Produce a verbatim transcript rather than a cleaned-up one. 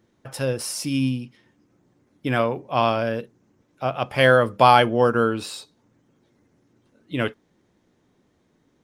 to see, you know, uh, a, a pair of Bywarders, you know,